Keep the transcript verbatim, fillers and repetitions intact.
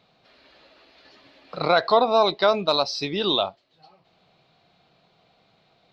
Recorda el cant de la Sibil·la.